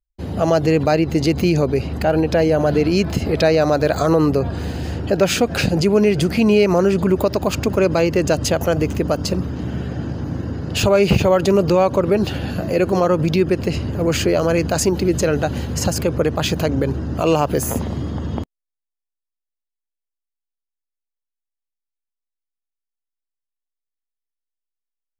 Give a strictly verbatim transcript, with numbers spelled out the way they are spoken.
আমাদের বাড়িতে যেতেই হবে, কারণ এটাই আমাদের ঈদ, এটাই আমাদের আনন্দ। দর্শক, জীবনের ঝুঁকি নিয়ে মানুষগুলো কত কষ্ট করে বাড়িতে যাচ্ছে আপনারা দেখতে পাচ্ছেন। সবাই সবার জন্য দোয়া করবেন। এরকম আরও ভিডিও পেতে অবশ্যই আমার এই তাসিন টিভি চ্যানেলটা সাবস্ক্রাইব করে পাশে থাকবেন। আল্লাহ হাফেজ।